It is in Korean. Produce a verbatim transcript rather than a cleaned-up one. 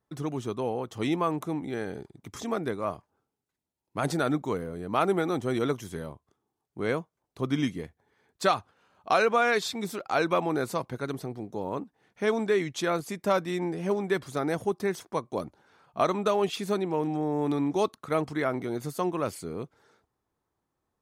들어보셔도 저희만큼 예, 푸짐한 데가 많지는 않을 거예요. 예, 많으면은 저희 연락 주세요. 왜요? 더 늘리게. 자, 알바의 신기술 알바몬에서 백화점 상품권, 해운대에 위치한 시타딘 해운대 부산의 호텔 숙박권, 아름다운 시선이 머무는 곳 그랑프리 안경에서 선글라스,